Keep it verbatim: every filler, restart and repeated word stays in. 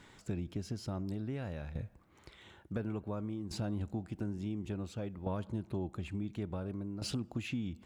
اس طریقے سے سامنے لے آیا ہے۔ بین الاقوامی انسانی حقوق کی تنظیم جینوسائیڈ واچ نے تو کشمیر کے بارے میں نسل کشی